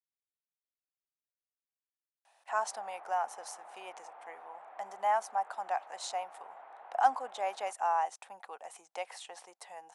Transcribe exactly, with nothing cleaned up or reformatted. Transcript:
cast on me a glance of severe disapproval, and denounced my conduct as shameful, but Uncle J J's eyes twinkled as he dexterously turned the